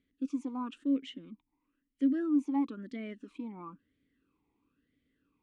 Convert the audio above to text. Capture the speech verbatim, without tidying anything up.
It is a large fortune. The will was read on the day of the funeral.